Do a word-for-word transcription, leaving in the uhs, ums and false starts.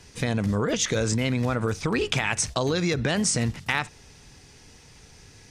Fan of Marichka is naming one of her three cats Olivia Benson after